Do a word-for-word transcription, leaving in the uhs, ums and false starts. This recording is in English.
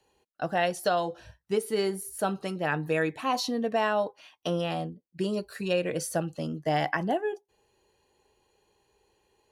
Okay, so this is something that I'm very passionate about, and being a creator is something that I never